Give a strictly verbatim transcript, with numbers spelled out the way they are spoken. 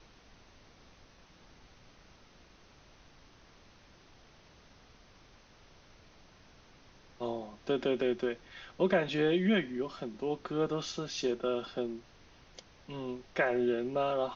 哦，对对对对，我感觉粤语有很多歌都是写的很嗯感人呐、然